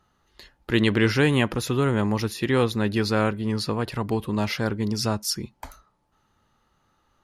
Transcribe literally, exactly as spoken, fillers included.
Пренебрежение процедурами может серьезно дезорганизовать работу нашей Организации.